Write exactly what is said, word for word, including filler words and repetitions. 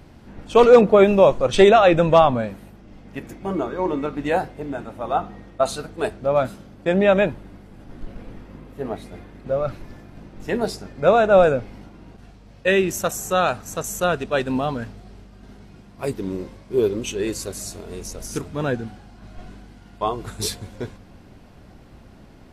شو الأم koyun doktor? Şeyle aydın var mı? Gittik bana. Yolunda bir diye himmede falan. Başladık mı? Давай. Filmi yamin. Sen başla. Давай. Sen başla. Давай, давай. Ey sassa, sassa deyip aydın var mı? Aydın mı? Öğrenmiş. Ey sassa, ey sassa. Türkmen aydın. Bank.